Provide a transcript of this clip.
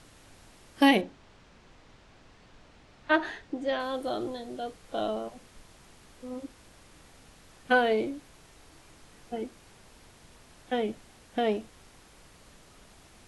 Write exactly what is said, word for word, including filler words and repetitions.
はい。あ、じゃあ残念だった。うん、はい。はい。はい。はい。